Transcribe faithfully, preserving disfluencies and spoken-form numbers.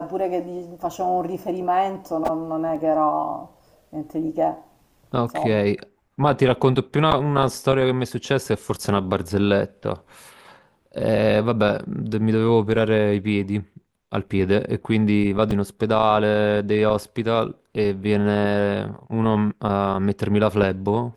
pure che facevamo un riferimento, non, non è che era niente di che, insomma. Ok, ma ti racconto più una, una storia che mi è successa e forse una barzelletta. Eh, vabbè, d- mi dovevo operare i piedi, al piede, e quindi vado in ospedale, day hospital, e viene uno a mettermi la flebo,